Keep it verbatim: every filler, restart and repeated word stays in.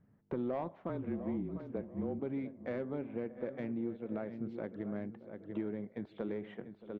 The log file reveals that nobody ever read the end-user license agreement during installation.